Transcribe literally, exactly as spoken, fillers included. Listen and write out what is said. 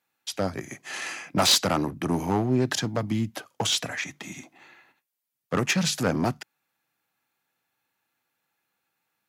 vztahy. Na stranu druhou je třeba být ostražitý. Pro čerstvé matky